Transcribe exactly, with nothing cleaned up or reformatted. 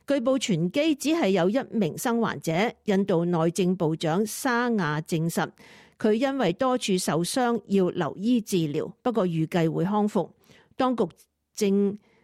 據報全機只係有一名生還者。印度內政部長沙亞證實，佢因為多處受傷要留醫治療，不過預計會康復。當局正